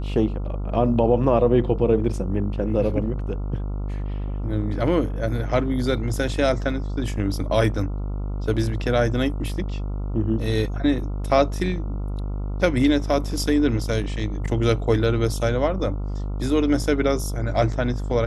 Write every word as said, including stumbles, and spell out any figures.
Şey, an babamla arabayı koparabilirsem, benim kendi arabam yok da. Ama yani harbi güzel. Mesela şey alternatif de düşünüyor musun? Aydın. Mesela biz bir kere Aydın'a gitmiştik. Hı hı. Ee, hani tatil tabii yine tatil sayılır. Mesela şey çok güzel koyları vesaire var da biz orada mesela biraz hani alternatif olarak